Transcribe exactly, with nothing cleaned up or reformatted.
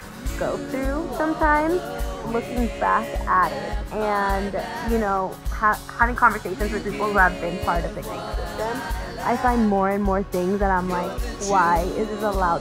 go through sometimes, looking back at it, and you know, ha having conversations with people who have been part of the gang system, I find more and more things that I'm like, why is this allowed